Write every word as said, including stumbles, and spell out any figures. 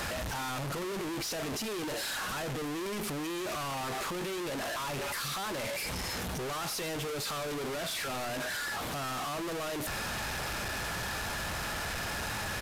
Um, going into week seventeen, I believe we are putting an iconic Los Angeles Hollywood restaurant uh, on the line.